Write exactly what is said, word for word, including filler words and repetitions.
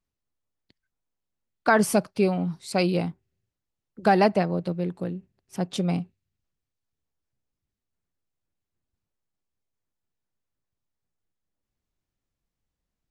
कर सकती हूँ, सही है। गलत है वो तो बिल्कुल, सच में।